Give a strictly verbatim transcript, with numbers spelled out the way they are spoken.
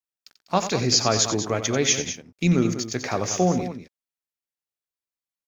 After his high school graduation, he moved to California.